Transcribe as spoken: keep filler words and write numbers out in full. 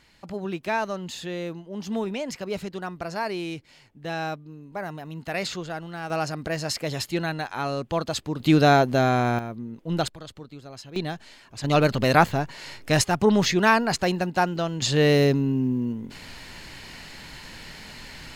a publicar doncs, eh, uns moviments que havia fet un empresari de, bueno, amb interessos en una de les empreses que gestionen el port esportiu de, de, un dels ports esportius de la Sabina, el senyor Alberto Pedraza, que està promocionant, està intentant doncs, eh,